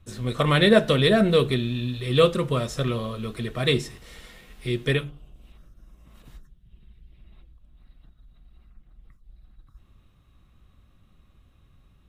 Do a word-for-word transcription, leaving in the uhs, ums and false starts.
de su mejor manera, tolerando que el, el otro pueda hacer lo, lo que le parece. Eh, pero